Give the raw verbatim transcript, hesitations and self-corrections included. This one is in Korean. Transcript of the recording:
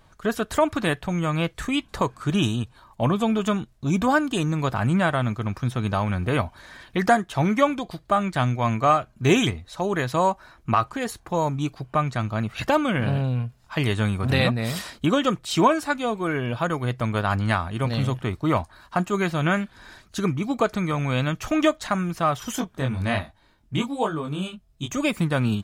그래서 트럼프 대통령의 트위터 글이 어느 정도 좀 의도한 게 있는 것 아니냐라는 그런 분석이 나오는데요. 일단 정경두 국방장관과 내일 서울에서 마크 에스퍼 미 국방장관이 회담을 음. 할 예정이거든요. 네네. 이걸 좀 지원 사격을 하려고 했던 것 아니냐 이런 네. 분석도 있고요. 한쪽에서는 지금 미국 같은 경우에는 총격 참사 수습 때문에 미국 언론이 이쪽에 굉장히